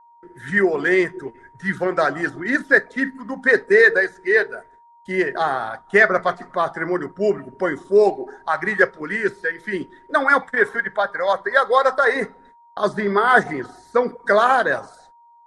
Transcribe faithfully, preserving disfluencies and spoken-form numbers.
violento de vandalismo. Isso é típico do P T, da esquerda, que ah, quebra patrimônio público, põe fogo, agride a polícia, enfim. Não é o perfil de patriota. E agora está aí. As imagens são claras.